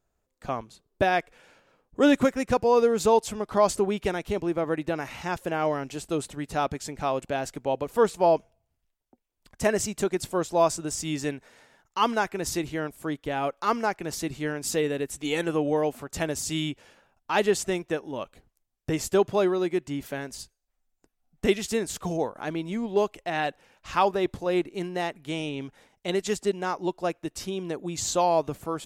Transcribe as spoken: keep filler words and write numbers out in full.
comes back. Really quickly, a couple other results from across the weekend. I can't believe I've already done a half an hour on just those three topics in college basketball. But first of all, Tennessee took its first loss of the season. I'm not going to sit here and freak out. I'm not going to sit here and say that it's the end of the world for Tennessee. I just think that, look, they still play really good defense. They just didn't score. I mean, you look at how they played in that game, and it just did not look like the team that we saw the first